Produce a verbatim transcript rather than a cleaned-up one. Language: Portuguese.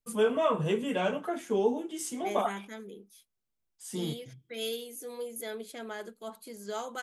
foi uma revirar o cachorro de cima a baixo. Exatamente. Sim, E fez um exame chamado cortisol